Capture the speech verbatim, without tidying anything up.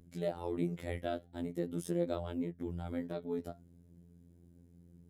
आपल्या आवडीन खेळटात आनी ते दुसऱ्या गांवांनी टुर्नामेंटाक वयतात।